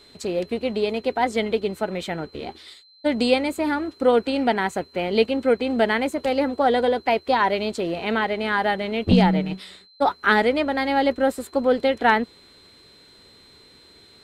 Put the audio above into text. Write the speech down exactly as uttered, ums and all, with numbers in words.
चाहिए, क्योंकि डीएनए के पास जेनेटिक इन्फॉर्मेशन होती है। तो डीएनए से हम प्रोटीन बना सकते हैं, लेकिन प्रोटीन बनाने से पहले हमको अलग अलग टाइप के आरएनए चाहिए, एमआरएनए, आरआरएनए, टीआरएनए। तो आरएनए बनाने वाले प्रोसेस को बोलते हैं ट्रांस